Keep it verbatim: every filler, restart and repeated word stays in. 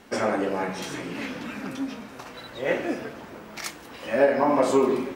Sana jamani. Eh? Eh, mama mazuri.